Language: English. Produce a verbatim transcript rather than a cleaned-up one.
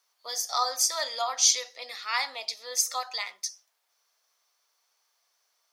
was also a lordship in high medieval Scotland.